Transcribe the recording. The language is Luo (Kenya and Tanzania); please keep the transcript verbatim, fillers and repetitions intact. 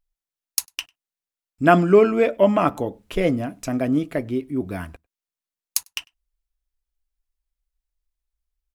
Nam Lolwe omako Kenya, Tanganyika gi Uganda.